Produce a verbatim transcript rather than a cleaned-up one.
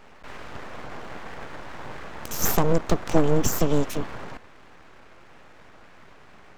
Ты самый тупой на свете.